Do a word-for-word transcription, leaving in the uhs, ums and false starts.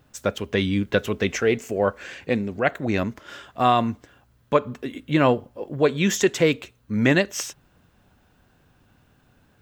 That's what they use, that's what they trade for in the Requiem. Um, but, you know, what used to take minutes